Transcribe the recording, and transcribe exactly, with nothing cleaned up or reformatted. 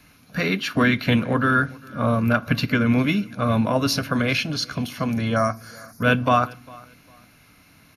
page where you can order um, that particular movie. Um, all this information just comes from the uh, Redbox